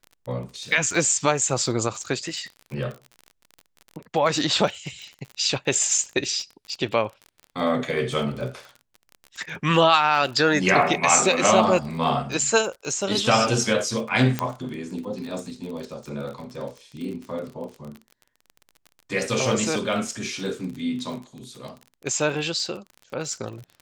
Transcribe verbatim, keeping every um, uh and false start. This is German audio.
Und ja, Es ist weiß, hast du gesagt, richtig? ja. Boah, ich, ich, weiß- ich weiß es nicht. Ich gebe auf. Okay, Johnny Depp. Ma, Johnny Depp. Ja, Okay, ist er, Mann, ist er aber, oh, Mann. ist er, ist er Ich dachte, Regisseur? es wäre zu einfach gewesen. Ich wollte ihn erst nicht nehmen, weil ich dachte, na, da kommt er auf jeden Fall drauf. Weil der ist doch Aber schon ist nicht er, so ganz geschliffen wie Tom Cruise, oder? ist er Regisseur? Ich weiß es gar nicht.